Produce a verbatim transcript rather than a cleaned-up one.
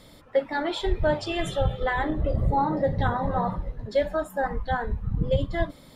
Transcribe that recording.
The commission purchased of land to form the town of Jeffersonton, later